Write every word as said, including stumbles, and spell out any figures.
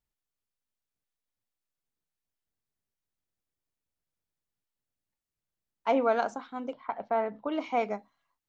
ايوه، لا صح، عندك حق فعلا في كل حاجه.